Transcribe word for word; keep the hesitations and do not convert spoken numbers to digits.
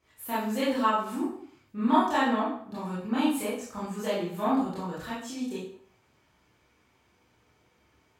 Ça vous aidera, vous, mentalement, dans votre mindset, quand vous allez vendre dans votre activité.